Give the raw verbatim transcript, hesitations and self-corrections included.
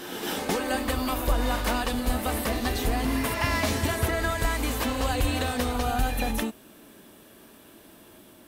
All of them a follow, cause them never set my trend. Hey, just say no land is too wide, I don't know what to do.